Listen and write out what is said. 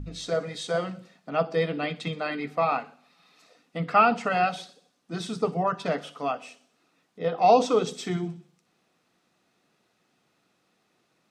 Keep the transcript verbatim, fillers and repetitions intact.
nineteen seventy-seven and updated nineteen ninety-five. In contrast, this is the Vortex clutch. It also has two